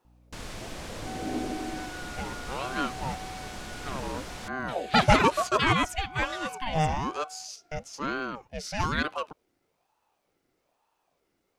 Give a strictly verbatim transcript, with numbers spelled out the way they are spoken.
That's, that's, uh, you see,